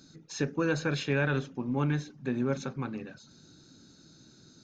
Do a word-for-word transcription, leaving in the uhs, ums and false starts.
Se puede hacer llegar a los pulmones de diversas maneras.